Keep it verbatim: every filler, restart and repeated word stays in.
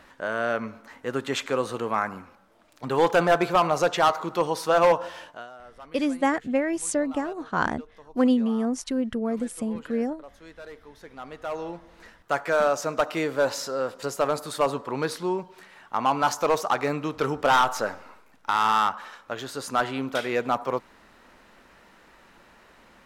Je to těžké rozhodování. Dovolte mi, abych vám na začátku toho svého... It is that very Sir Galahad, when he kneels to adore the Saint Grail. Pracuji tady kousek na Mitalu, tak jsem taky ve v představenstvu Svazu průmyslu a mám na starost agendu trhu práce. A takže se snažím tady jednat pro